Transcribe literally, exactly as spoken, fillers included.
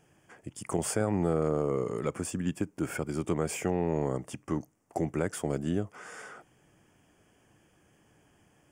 et qui concerne euh, la possibilité de faire des automations un petit peu complexes, on va dire,